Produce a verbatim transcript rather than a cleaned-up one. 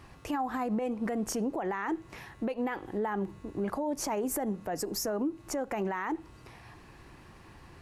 theo hai bên gân chính của lá. Bệnh nặng làm khô cháy dần và rụng sớm, trơ cành lá.